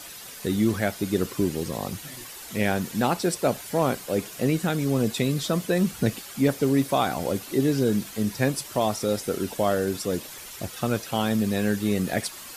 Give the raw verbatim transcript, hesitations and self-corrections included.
that you have to get approvals on. And not just up front, like anytime you want to change something, like you have to refile. Like it is an intense process that requires like a ton of time and energy and ex-